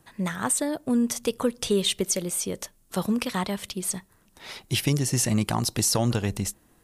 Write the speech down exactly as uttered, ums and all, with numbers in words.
Nase und Dekolleté spezialisiert. Warum gerade auf diese? Ich finde, es ist eine ganz besondere Dis-